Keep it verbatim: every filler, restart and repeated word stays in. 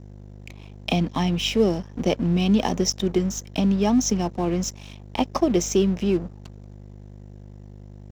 And I'm sure that many other students and young Singaporeans echo the same view.